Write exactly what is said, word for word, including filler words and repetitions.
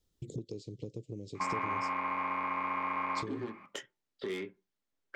dificultades en plataformas externas. Sí. Sí.